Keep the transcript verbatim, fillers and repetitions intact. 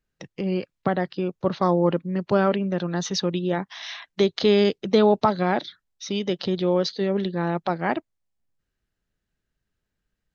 eh, para que por favor me pueda brindar una asesoría de qué debo pagar, ¿sí? De que yo estoy obligada a pagar.